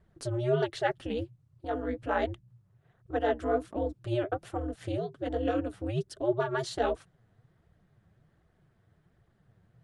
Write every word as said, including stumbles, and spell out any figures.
"It's a mule exactly," Jan replied, "but I drove old Pier up from the field with a load of wheat all by myself."